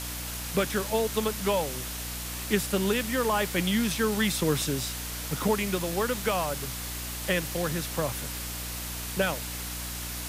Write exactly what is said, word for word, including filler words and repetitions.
But your ultimate goal is to live your life and use your resources according to the Word of God and for His profit. Now,